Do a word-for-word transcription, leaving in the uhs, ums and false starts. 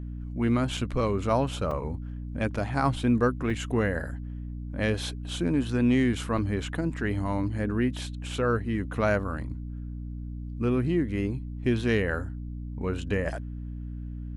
We must suppose also that the house in Berkeley Square, as soon as the news from his country home had reached Sir Hugh Clavering, little Hughie, his heir, was dead.